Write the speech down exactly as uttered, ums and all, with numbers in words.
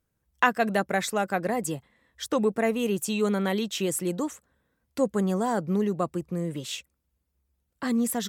А когда прошла к ограде, чтобы проверить ее на наличие следов, то поняла одну любопытную вещь. Они сожгли